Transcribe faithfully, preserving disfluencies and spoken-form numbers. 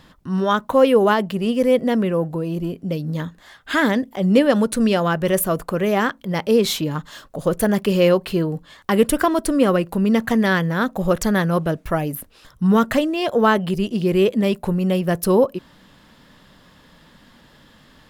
mwaka ũyũ wa ngiri igĩrĩ na mĩrongo ĩrĩ na inya. Han niwe mũtumia wa mbere South Korea na Asia kũhotana kĩheo kĩu, agĩtuĩka mũtumia wa ikũmi na kanana kũhotana Nobel Prize. Mwaka-inĩ wa ngiri igĩrĩ na ikũmi na ithatũ